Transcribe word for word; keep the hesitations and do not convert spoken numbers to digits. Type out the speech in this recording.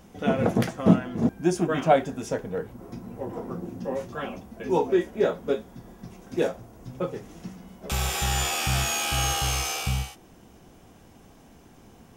that at the time. This would ground. be tied to the secondary. Or, or, or ground, basically. Well, they, yeah, but, yeah, okay.